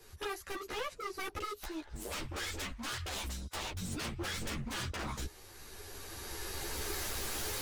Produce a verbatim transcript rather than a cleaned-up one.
Роскомздрав не запретит.